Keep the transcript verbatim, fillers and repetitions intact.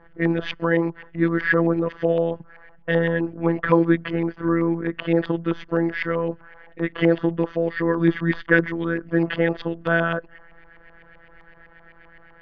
in the spring, you would show in the fall. And when COVID came through, it canceled the spring show. It canceled the fall show, or at least rescheduled it, then canceled that.